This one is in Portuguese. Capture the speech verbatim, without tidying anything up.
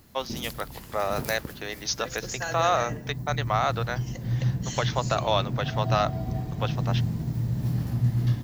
sozinho pra, pra, né, porque o início da festa tem que estar tá, tá animado, né? Não pode faltar, ó, não pode faltar, não pode faltar